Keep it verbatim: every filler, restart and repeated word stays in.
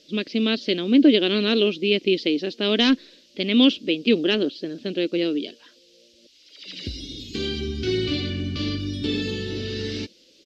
Las máximas en aumento llegarán a los dieciséis. Hasta ahora tenemos veintiún grados en el centro de Collado Villalba.